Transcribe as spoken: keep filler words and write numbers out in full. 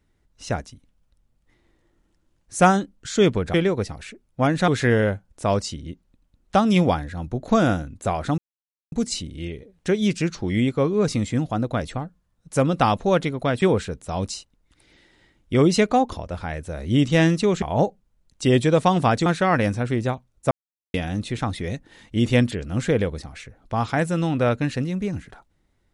下集。三、睡不着，睡六个小时，晚上就是早起。当你晚上不困，早上不起，这一直处于一个恶性循环的怪圈。怎么打破这个怪圈？就是早起。有一些高考的孩子一天就睡少，解决的方法就十二点才睡觉，早点去上学，一天只能睡六个小时，把孩子弄得跟神经病似的。